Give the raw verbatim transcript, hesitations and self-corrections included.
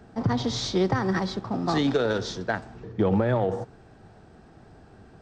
那它是实弹还是空包？是一个实弹。有没有